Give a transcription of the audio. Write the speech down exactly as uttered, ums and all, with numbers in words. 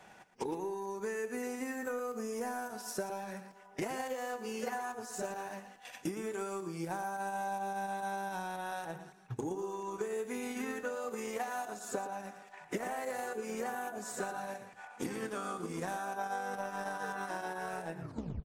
Oh, baby, you know we outside. Yeah, yeah, we outside. You know we high. Oh, baby, you know we outside. Yeah, yeah, we outside. You know we high.